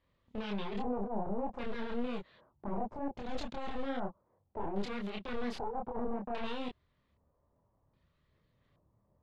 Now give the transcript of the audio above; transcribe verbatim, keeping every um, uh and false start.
நான் எழுதுனது உண்மை கொண்டாடன்னு படத்துல தெரிஞ்சு போறமா, தெரிஞ்சா வீட்டெல்லாம் சொல்ல போட மாட்டானே.